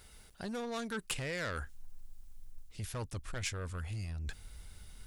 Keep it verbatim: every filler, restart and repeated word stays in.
I no longer care. He felt the pressure of her hand.